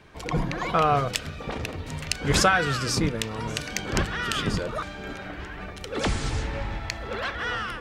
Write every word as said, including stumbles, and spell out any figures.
Uh, your size was deceiving on that. That's what she said.